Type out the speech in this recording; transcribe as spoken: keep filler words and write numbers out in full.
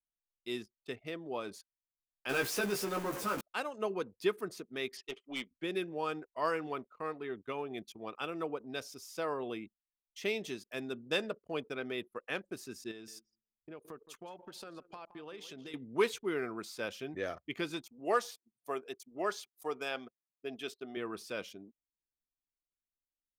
is to him was, and I've said this a number of times, I don't know what difference it makes if we've been in one, are in one currently, or going into one. I don't know what necessarily changes. And the, then the point that I made for emphasis is, you know, for twelve percent of the population, they wish we were in a recession, yeah, because it's worse for it's worse for them than just a mere recession.